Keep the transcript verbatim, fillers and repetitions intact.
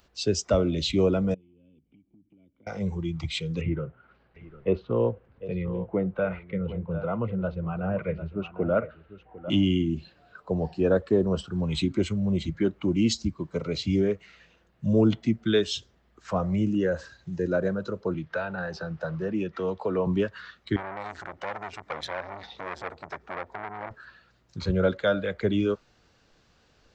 se estableció la medida de pico y placa en jurisdicción de Girón. Esto teniendo en cuenta que nos encontramos en la semana de receso escolar y como quiera que nuestro municipio es un municipio turístico que recibe múltiples familias del área metropolitana de Santander y de todo Colombia que vienen a disfrutar de su paisaje y de su arquitectura colonial, el señor alcalde ha querido